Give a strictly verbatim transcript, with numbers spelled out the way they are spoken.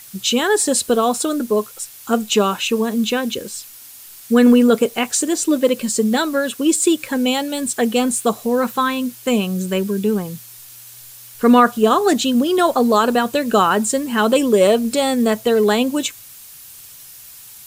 Genesis, but also in the books of Joshua and Judges. When we look at Exodus, Leviticus, and Numbers, we see commandments against the horrifying things they were doing. From archaeology, we know a lot about their gods and how they lived, and that their language